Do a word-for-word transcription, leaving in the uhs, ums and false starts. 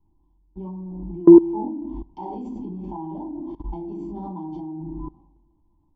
Young beautiful, Alice in Father, and Ismail Marjan.